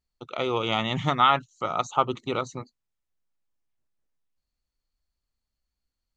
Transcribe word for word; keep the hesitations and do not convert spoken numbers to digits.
ايوه يعني انا عارف اصحابي كتير اصلا.